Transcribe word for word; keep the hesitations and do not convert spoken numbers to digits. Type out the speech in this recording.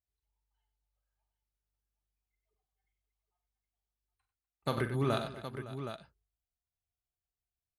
Pabrik gula, pabrik gula.